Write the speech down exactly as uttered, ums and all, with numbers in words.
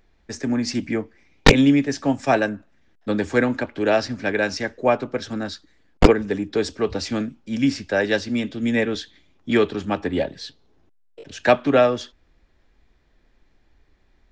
este municipio, en límites con Falan, donde fueron capturadas en flagrancia cuatro personas por el delito de explotación ilícita de yacimientos mineros y otros materiales. Los capturados